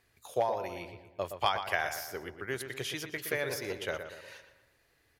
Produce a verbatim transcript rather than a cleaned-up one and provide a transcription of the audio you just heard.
quality of podcasts that we produce because she's a big fan of C H F.